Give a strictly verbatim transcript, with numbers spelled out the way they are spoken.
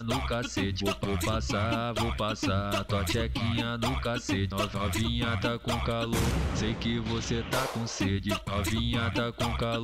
no cacete, vou, vou passar, vou passar tua tchequinha no cacete. Novinha tá com calor, sei que você tá com sede. Novinha tá com calor.